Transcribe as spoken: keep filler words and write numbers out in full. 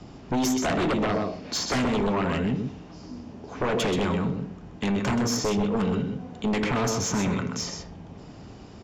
We studied about Stanley Warren, Hua Che-young, and Tan Se-eun in the class assignment.